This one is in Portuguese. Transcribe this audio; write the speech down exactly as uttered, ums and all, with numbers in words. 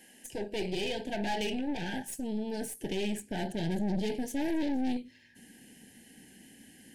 que eu peguei, eu trabalhei no máximo umas três, quatro horas no dia, que eu só resolvi